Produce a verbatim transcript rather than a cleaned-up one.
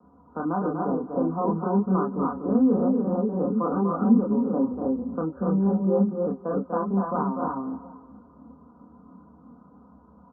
From other states and wholesale markets, area reputation for unchangeable taste, from premium goods to soap and flour.